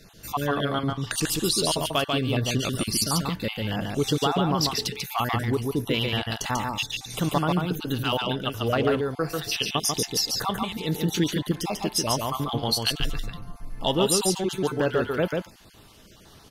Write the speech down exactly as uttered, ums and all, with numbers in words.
firearm. This was solved by the invention of the socket bayonet, which allowed a musket to be fired with the bayonet attached. Combined with the development of lighter, precision muskets, the company infantry could protect itself from almost anything. Although soldiers were better equipped,